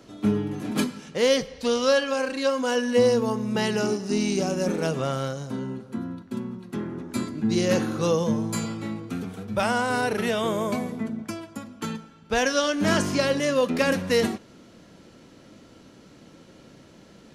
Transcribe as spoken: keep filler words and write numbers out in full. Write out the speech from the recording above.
Es todo el barrio Malevo, melodía de Raval. Viejo barrio, perdona si al evocarte